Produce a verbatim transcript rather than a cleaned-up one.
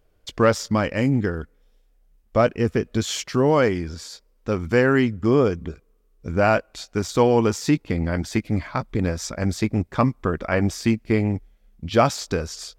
express my anger. But if it destroys the very good that the soul is seeking, I'm seeking happiness, I'm seeking comfort, I'm seeking justice,